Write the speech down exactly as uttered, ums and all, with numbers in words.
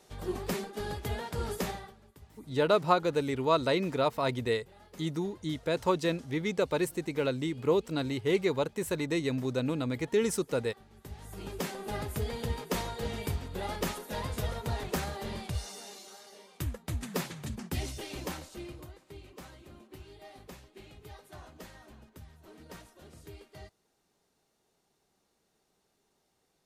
ಎಡಭಾಗದಲ್ಲಿರುವ line graph ಆಗಿದೆ. ಇದು ಈ ಪೆಥೊಜೆನ್ ವಿವಿಧ ಪರಿಸ್ಥಿತಿಗಳಲ್ಲಿ ಬ್ರೋತ್ನಲ್ಲಿ ಹೇಗೆ ವರ್ತಿಸಲಿದೆ ಎಂಬುದನ್ನು ನಮಗೆ ತಿಳಿಸುತ್ತದೆ.